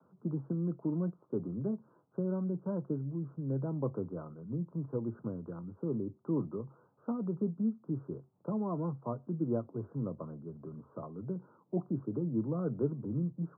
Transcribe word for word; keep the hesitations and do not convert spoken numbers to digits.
girişimimi kurmak istediğimde çevremdeki herkes bu işin neden batacağını, niçin çalışmayacağını söyleyip durdu. Sadece bir kişi tamamen farklı bir yaklaşımla bana geri dönüş sağladı. O kişi de yıllardır benim iş